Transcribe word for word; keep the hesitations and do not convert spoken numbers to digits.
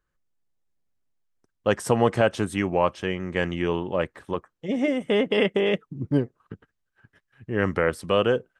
Like someone catches you watching and you'll like look you're embarrassed about it.